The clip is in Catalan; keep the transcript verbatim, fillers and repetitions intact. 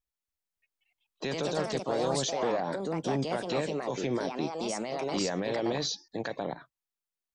Té tot el que podeu esperar d'un paquet ofimàtic i, a més a més, en català.